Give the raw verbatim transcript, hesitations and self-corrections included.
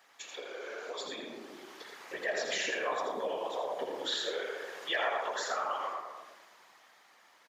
most így, hogy ez is azt gondolom az autóbusz járatok számára